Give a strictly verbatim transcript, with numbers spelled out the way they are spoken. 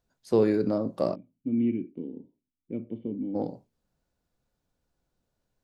そういうなんか、見ると、やっぱその